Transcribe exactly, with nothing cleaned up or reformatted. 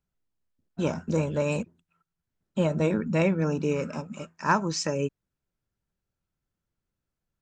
Yeah, they they yeah, they they really did. I mean, I would say